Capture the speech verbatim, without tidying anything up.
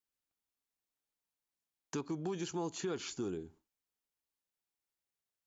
так и будешь молчать что ли